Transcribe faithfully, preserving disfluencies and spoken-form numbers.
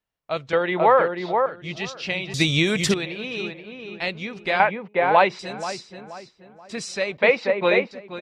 of dirty words. Dirty words. You just change the U to an E, and you've got, you've got license, license to say basically